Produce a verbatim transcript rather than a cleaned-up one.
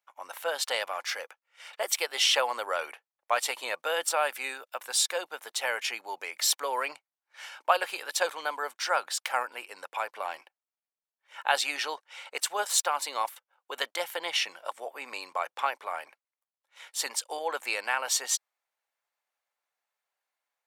on the first day of our trip. Let's get this show on the road by taking a bird's-eye view of the scope of the territory we'll be exploring, by looking at the total number of drugs currently in the pipeline. As usual, it's worth starting off with a definition of what we mean by pipeline, since all of the analysis